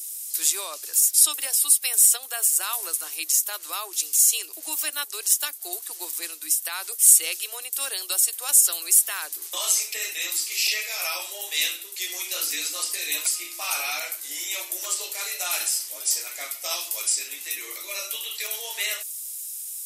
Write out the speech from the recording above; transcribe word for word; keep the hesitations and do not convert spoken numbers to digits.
de obras. Sobre a suspensão das aulas na rede estadual de ensino, o governador destacou que o governo do estado segue monitorando a situação no estado. Nós entendemos que chegará o momento que muitas vezes nós teremos que parar em algumas localidades. Pode ser na capital, pode ser no interior. Agora tudo tem um momento.